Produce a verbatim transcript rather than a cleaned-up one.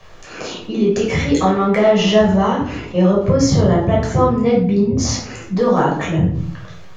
Il est écrit en langage Java et repose sur la plateforme NetBeans d'Oracle.